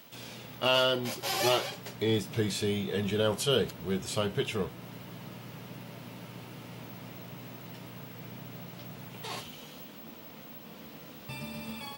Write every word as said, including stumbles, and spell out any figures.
and that is P C Engine L T with the same picture on.